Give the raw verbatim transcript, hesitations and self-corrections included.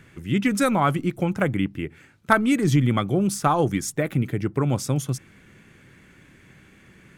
covid dezenove e contra a gripe. Tamires de Lima Gonçalves, técnica de promoção social.